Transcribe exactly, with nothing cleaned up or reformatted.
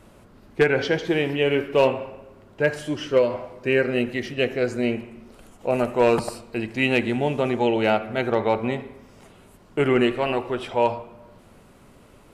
Kedves testvéreim, mielőtt a textusra térnénk és igyekeznénk annak az egyik lényegi mondani valóját megragadni, örülnék annak, hogyha